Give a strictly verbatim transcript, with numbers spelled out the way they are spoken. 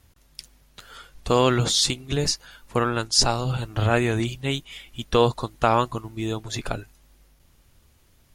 Todos los singles fueron lanzados en Radio Disney y todos contaban con un video musical.